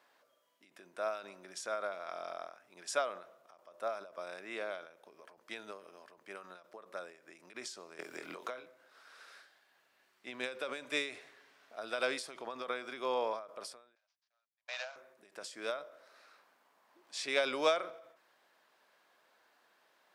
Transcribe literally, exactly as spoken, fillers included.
intentaban ingresar a, ingresaron a patadas a la panadería, rompiendo, los rompieron la puerta de, de ingreso de, del local. Inmediatamente, al dar aviso al Comando Radioeléctrico a personal de esta ciudad, llega al lugar.